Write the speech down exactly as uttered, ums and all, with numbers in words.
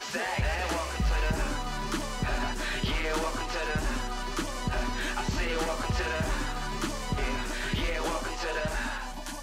Hey, welcome to the, uh, yeah, welcome to the, uh, I say welcome to the, yeah, yeah, welcome to the.